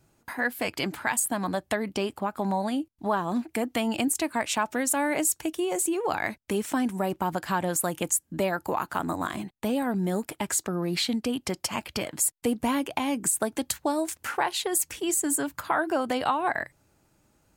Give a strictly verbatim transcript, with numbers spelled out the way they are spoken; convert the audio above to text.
Perfect. Impress them on the third date guacamole? Well, good thing Instacart shoppers are as picky as you are. They find ripe avocados like it's their guac on the line. They are milk expiration date detectives. They bag eggs like the twelve precious pieces of cargo they are.